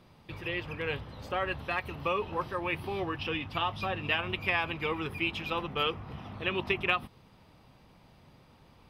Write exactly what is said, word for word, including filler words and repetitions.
Today is we're going to start at the back of the boat, work our way forward, show you topside and down in the cabin, go over the features of the boat, and then we'll take it out.